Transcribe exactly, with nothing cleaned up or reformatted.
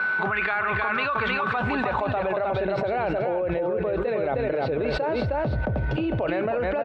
Comunicarnos conmigo, que es muy fácil, de J Beltramos en Instagram o en el grupo de Telegram, reservistas y ponerme los platos.